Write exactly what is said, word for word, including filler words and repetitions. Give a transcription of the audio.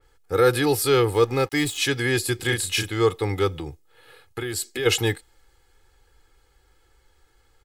Родился в тысяча двести тридцать четвёртом году. Приспешник